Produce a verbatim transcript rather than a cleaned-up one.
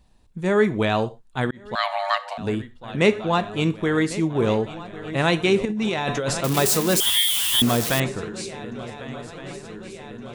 Very well, I replied reluctantly. Make what inquiries you will, and I gave him the address of my solicitor and my bankers.